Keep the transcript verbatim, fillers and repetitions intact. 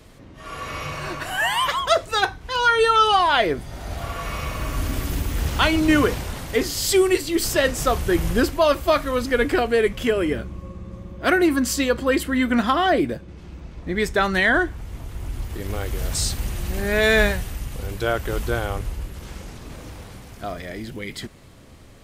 How the hell are you alive? I knew it. As soon as you said something, this motherfucker was gonna come in and kill you. I don't even see a place where you can hide. Maybe it's down there? Be my guess. Eh. When in doubt, go down. Oh yeah, he's way too...